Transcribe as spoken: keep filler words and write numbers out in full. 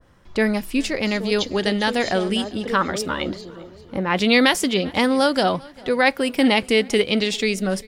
during a future interview with another elite e-commerce mind. Imagine your messaging and logo directly connected to the industry's most